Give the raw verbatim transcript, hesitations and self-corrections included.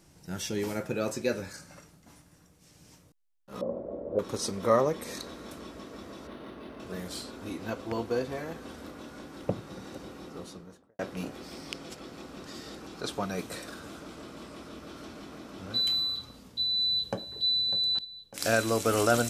I'll show you when I put it all together. I'll put some garlic. Things heating up a little bit here. Throw some of this crab meat. Just one egg. Right. Add a little bit of lemon